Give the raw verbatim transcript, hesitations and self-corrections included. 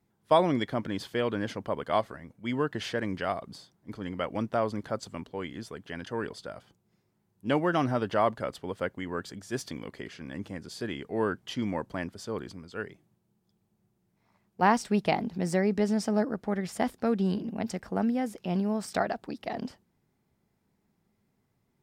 Following the company's failed initial public offering, WeWork is shedding jobs, including about one thousand cuts of employees like janitorial staff. No word on how the job cuts will affect WeWork's existing location in Kansas City or two more planned facilities in Missouri. Last weekend, Missouri Business Alert reporter Seth Bodine went to Columbia's annual Startup Weekend.